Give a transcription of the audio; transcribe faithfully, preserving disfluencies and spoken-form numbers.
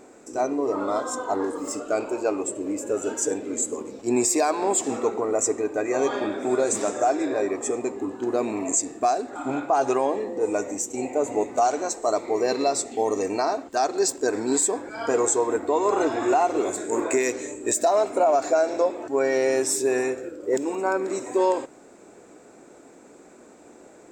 dando además a los visitantes y a los turistas del centro histórico. Iniciamos junto con la Secretaría de Cultura Estatal y la Dirección de Cultura Municipal un padrón de las distintas botargas para poderlas ordenar, darles permiso, pero sobre todo regularlas, porque estaban trabajando pues eh, en un ámbito